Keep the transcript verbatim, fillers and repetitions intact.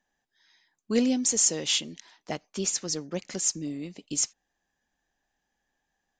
Williams' assertion that this was a reckless move is